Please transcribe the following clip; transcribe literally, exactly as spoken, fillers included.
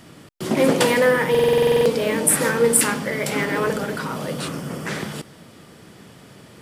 I'm Anna. I dance. Now I'm in soccer, and I want to go to college.